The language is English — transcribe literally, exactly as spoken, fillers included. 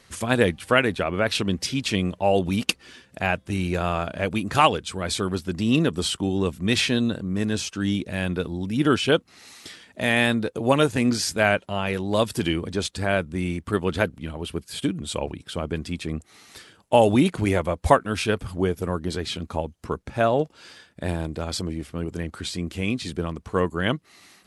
Friday Friday job. I've actually been teaching all week at the uh, at Wheaton College, where I serve as the dean of the School of Mission, Ministry, and Leadership. And one of the things that I love to do, I just had the privilege, had you know, I was with students all week, so I've been teaching all week. We have a partnership with an organization called Propel, and uh, some of you are familiar with the name Christine Kane. She's been on the program.